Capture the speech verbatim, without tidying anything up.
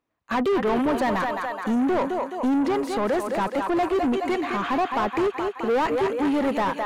ᱟᱹᱰᱤ ᱨᱚᱢᱚᱡᱟᱱᱟ ᱤᱧ ᱫᱚ ᱤᱧᱨᱮᱱ ᱥᱚᱨᱮᱥ ᱜᱟᱛᱮ ᱠᱚ ᱞᱟᱹᱜᱤᱫ ᱢᱤᱫᱴᱮᱱ ᱦᱟᱦᱟᱲᱟ ᱯᱟᱨᱴᱤ ᱨᱮᱭᱟᱜ ᱜᱤᱧ ᱩᱭᱦᱟᱹᱨ ᱮᱫᱟ ᱾